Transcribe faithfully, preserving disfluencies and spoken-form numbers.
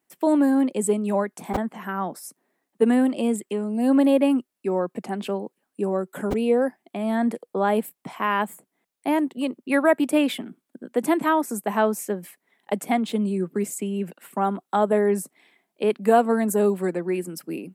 full moon is in your tenth house. The moon is illuminating your potential, your career and life path, and your reputation. The tenth house is the house of attention you receive from others. It governs over the reasons we